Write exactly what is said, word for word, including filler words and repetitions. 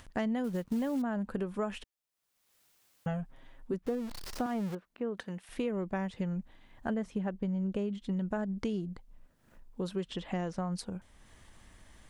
I know that no man could have rushed with those signs of guilt and fear about him unless he had been engaged in a bad deed, was Richard Hare's answer.